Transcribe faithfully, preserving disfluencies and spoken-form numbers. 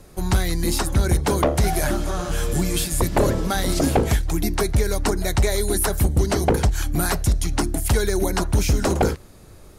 Mine, she's not a gold digger. Who you, she's a gold mine. Kulipekelo konda guy wesa fukunyuka. Ma attitude kufyole wano kushuluka.